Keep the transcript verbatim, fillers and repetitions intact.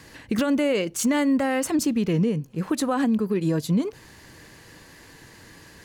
그런데 지난달 삼십 일에는 호주와 한국을 이어주는